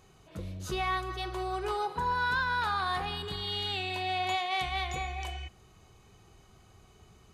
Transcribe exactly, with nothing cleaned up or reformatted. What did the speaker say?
相见不如怀念。